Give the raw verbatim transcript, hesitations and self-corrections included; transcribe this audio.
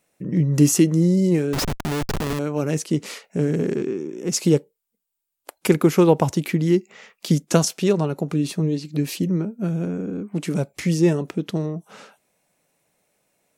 une décennie, euh, ça peut être, euh, voilà, est-ce qu'il, euh, est-ce qu'il y a quelque chose en particulier qui t'inspire dans la composition de musique de film, euh, où tu vas puiser un peu ton